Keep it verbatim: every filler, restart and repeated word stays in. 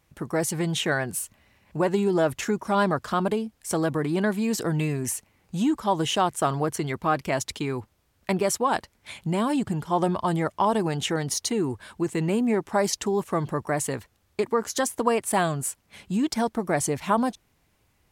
Progressive Insurance. Whether you love true crime or comedy, celebrity interviews or news, you call the shots on what's in your podcast queue. And guess what? Now you can call them on your auto insurance too with the Name Your Price tool from Progressive. It works just the way it sounds. You tell Progressive how much...